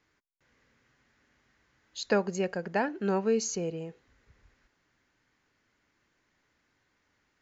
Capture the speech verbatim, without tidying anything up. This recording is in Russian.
что где когда новые серии